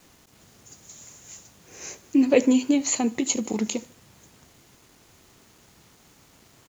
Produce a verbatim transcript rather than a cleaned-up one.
наводнение в санкт петербурге